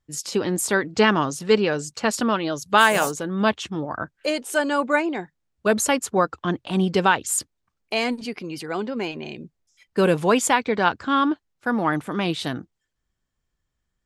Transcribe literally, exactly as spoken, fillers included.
to insert demos, videos, testimonials, bios, and much more. It's a no-brainer. Websites work on any device. And you can use your own domain name. Go to voice actor dot com for more information.